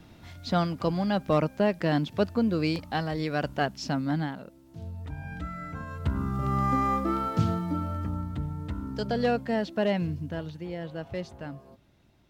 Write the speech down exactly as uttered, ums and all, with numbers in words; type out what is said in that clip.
Són com una porta que ens pot conduir a la llibertat setmanal. Tot allò que esperem dels dies de festa.